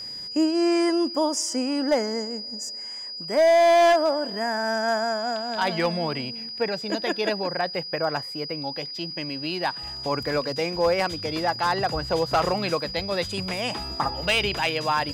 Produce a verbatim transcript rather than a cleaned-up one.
imposibles de borrar. Ay, yo morí. Pero si no te quieres borrar, te espero a las siete en O Que Chisme, mi vida. Porque lo que tengo es a mi querida Carla con ese bozarrón y lo que tengo de chisme es para comer y para llevar.